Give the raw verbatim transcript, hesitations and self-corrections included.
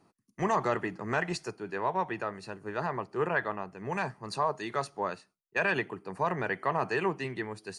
Munakarbid on märgistatud ja vabapidamisel või vähemalt õrrekanade mune on saada igas poes. Järelikult on farmerid kanade elutingimustes